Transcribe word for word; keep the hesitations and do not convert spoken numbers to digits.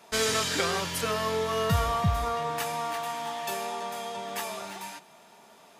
ขอบเธอ